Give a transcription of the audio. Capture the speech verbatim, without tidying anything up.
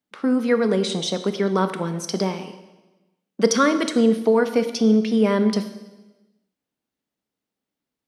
prove your relationship with your loved ones today. The time between four fifteen p m to